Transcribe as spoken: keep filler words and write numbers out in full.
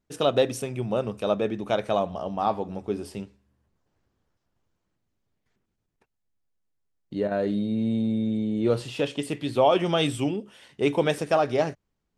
que ela bebe sangue humano, que ela bebe do cara que ela ama- amava, alguma coisa assim. E aí eu assisti acho que esse episódio mais um, e aí começa aquela guerra.